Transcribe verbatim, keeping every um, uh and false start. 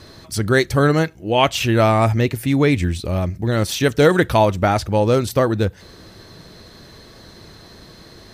It's a great tournament. Watch it, uh, make a few wagers. Uh, we're going to shift over to college basketball, though, and start with the